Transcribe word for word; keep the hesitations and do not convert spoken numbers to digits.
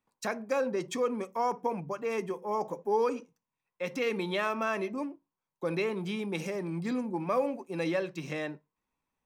caggal nde conmi o pom boɗeejo o ko ɓooyi, ete mi nyaamaani ɗum, ko nden ndimi heen ngilngu mawngu ina yalti heen.